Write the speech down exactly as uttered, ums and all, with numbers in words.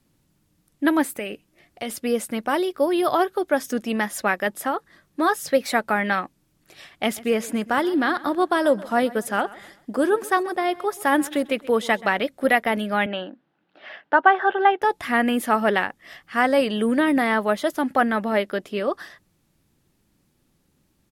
नमस्ते, एसबीएस नेपालीको यो अर्को प्रस्तुतिमा स्वागत छ। म स्वेक्षा कर्ण। एसबीएस नेपालीमा अब पालो भएको छ गुरुङ समुदायको सांस्कृतिक पोशाकबारे कुराकानी गर्ने। तपाईहरूलाई त थाहा नै छ होला, हालै लुनार नयाँ वर्ष सम्पन्न भएको थियो।